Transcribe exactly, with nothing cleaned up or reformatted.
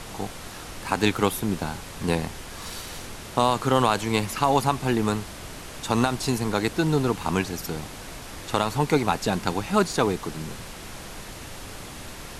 있고 다들 그렇습니다. 네. 어, 그런 와중에 사오삼팔님은 전 남친 생각에 뜬 눈으로 밤을 샜어요. 저랑 성격이 맞지 않다고 헤어지자고 했거든요.